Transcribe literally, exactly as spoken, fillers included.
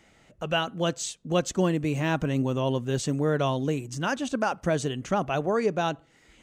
about what's what's going to be happening with all of this and where it all leads. Not just about President Trump. I worry about